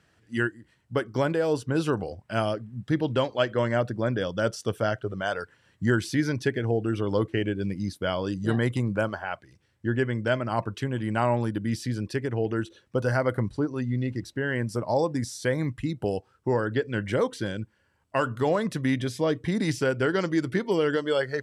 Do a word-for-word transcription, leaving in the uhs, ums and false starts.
You're, but Glendale is miserable. Uh, people don't like going out to Glendale. That's the fact of the matter. Your season ticket holders are located in the East Valley. You're yeah. making them happy. You're giving them an opportunity not only to be season ticket holders, but to have a completely unique experience that all of these same people who are getting their jokes in are going to be, just like Petey said, they're going to be the people that are going to be like, hey,